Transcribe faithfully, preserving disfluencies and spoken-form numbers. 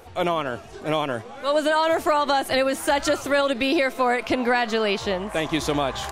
An honor, an honor. Well, it was an honor for all of us, and it was such a thrill to be here for it. Congratulations. Thank you so much.